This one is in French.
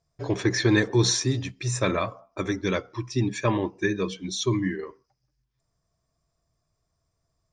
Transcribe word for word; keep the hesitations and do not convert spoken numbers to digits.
Elle confectionnait aussi du pissalat avec de la poutine fermentée dans une saumure.